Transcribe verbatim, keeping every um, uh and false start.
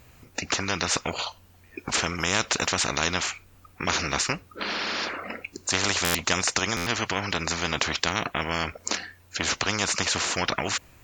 die Kinder das auch vermehrt etwas alleine machen lassen. Sicherlich, wenn die ganz dringend Hilfe brauchen, dann sind wir natürlich da, aber wir springen jetzt nicht sofort auf